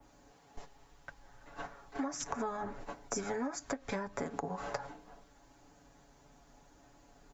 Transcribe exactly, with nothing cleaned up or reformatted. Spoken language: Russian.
москва девяносто пятый год